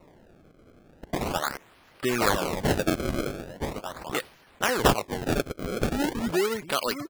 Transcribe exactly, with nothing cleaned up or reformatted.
Being yeah, not really. We really got like